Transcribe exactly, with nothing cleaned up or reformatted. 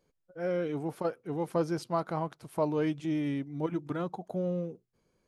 É, eu vou, fa- eu vou fazer esse macarrão que tu falou aí de molho branco com